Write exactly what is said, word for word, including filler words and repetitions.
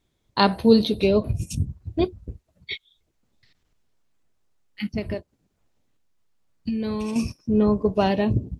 आप भूल चुके हो। अच्छा कर। नो। नो गुब्बारा।